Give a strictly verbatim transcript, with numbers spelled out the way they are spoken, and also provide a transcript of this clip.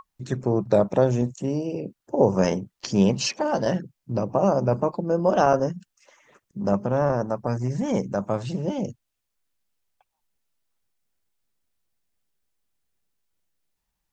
E, tipo, dá pra gente, pô, velho, quinhentos k, né? Dá pra, dá pra comemorar, né? Dá pra, dá pra viver, dá pra viver.